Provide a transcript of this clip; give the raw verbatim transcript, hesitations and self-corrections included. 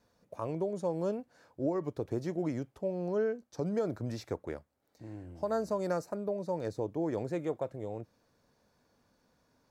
광동성은 오월부터 돼지고기 유통을 전면 금지시켰고요. 음. 허난성이나 산동성에서도 영세기업 같은 경우는